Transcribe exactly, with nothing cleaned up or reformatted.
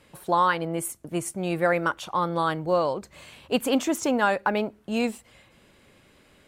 offline in this, this new very much online world. It's interesting though, I mean, you've